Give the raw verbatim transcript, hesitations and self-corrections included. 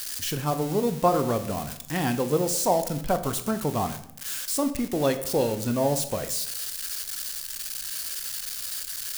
You should have a little butter rubbed on it, and a little salt and pepper sprinkled on it. Some people like cloves and allspice.